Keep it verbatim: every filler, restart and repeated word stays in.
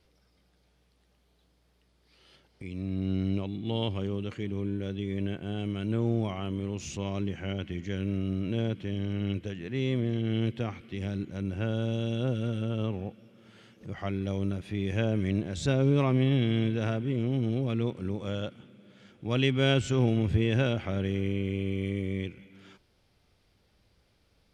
إن الله يدخل الذين آمنوا وعملوا الصالحات جنات تجري من تحتها الأنهار يحلون فيها من أساور من ذهب ولؤلؤا ولباسهم فيها حرير